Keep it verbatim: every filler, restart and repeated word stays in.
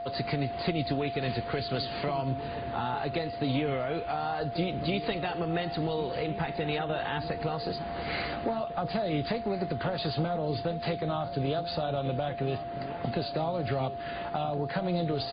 To continue to weaken into Christmas from uh, against the euro. Uh, do, you, do you think that momentum will impact any other asset classes? Well, I'll tell you, take a look at the precious metals. They've taken off to the upside on the back of this, this dollar drop. Uh, we're coming into a